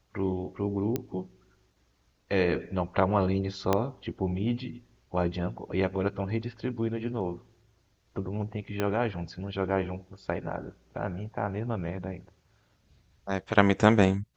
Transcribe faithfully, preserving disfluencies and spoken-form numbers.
pro, pro grupo. É, não, pra uma lane só, tipo mid ou a jungle. E agora estão redistribuindo de novo. Todo mundo tem que jogar junto. Se não jogar junto, não sai nada. Pra mim tá a mesma merda ainda. É, pra mim também.